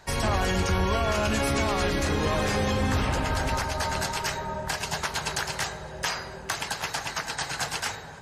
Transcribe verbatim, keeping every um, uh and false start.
Time to run, it's time to run.